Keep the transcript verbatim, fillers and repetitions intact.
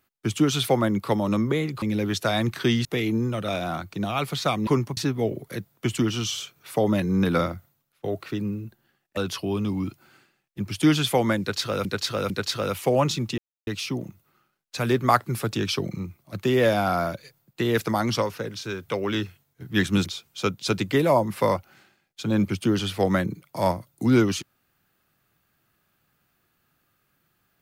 bestyrelsesformanden kommer normalt, eller hvis der er en krise banen, når der er generalforsamling, kun på tid, hvor at bestyrelsesformanden eller forkvinden havde trådene ud. En bestyrelsesformand, der træder, der træder, der træder foran sin direktion, tager lidt magten fra direktionen, og det er, det er efter manges opfattelse dårlig virksomhed. Så, så det gælder om for sådan en bestyrelsesformand at udøve